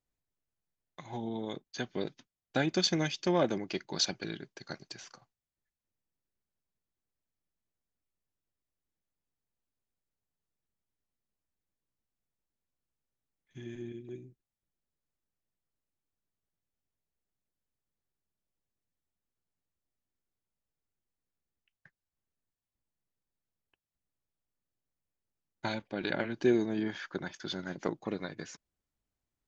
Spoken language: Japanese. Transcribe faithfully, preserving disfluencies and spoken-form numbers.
ほう、じゃあやっぱ大都市の人はでも結構喋れるって感じですか？へえ。あ、やっぱりある程度の裕福な人じゃないと来れないです。